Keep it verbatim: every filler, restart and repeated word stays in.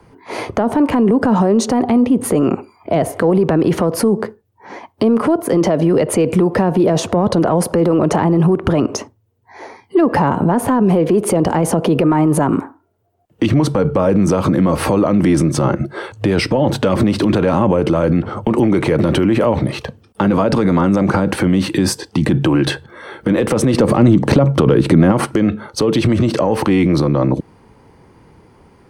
Davon kann Luca Hollenstein ein Lied singen. Er ist Goalie beim E V Zug. Im Kurzinterview erzählt Luca, wie er Sport und Ausbildung unter einen Hut bringt. Luca, was haben Helvetia und Eishockey gemeinsam? Ich muss bei beiden Sachen immer voll anwesend sein. Der Sport darf nicht unter der Arbeit leiden und umgekehrt natürlich auch nicht. Eine weitere Gemeinsamkeit für mich ist die Geduld. Wenn etwas nicht auf Anhieb klappt oder ich genervt bin, sollte ich mich nicht aufregen, sondern